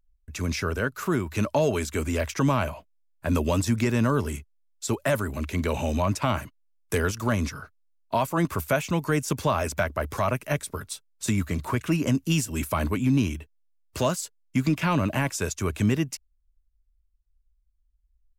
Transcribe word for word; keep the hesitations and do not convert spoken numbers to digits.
to ensure their crew can always go the extra mile, and the ones who get in early so everyone can go home on time. There's Grainger, offering professional-grade supplies backed by product experts so you can quickly and easily find what you need. Plus, you can count on access to a committed team